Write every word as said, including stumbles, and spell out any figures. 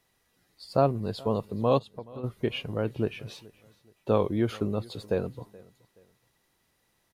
Salmon is one of the most popular fish and very delicious, though usually not sustainable.